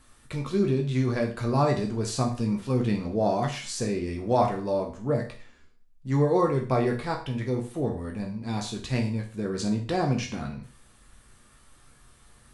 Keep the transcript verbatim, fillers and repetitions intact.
concluded you had collided with something floating awash, say a waterlogged wreck, you were ordered by your captain to go forward and ascertain if there was any damage done.